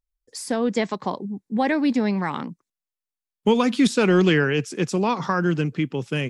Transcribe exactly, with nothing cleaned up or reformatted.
so difficult? What are we doing wrong? Well, like you said earlier, it's it's a lot harder than people think.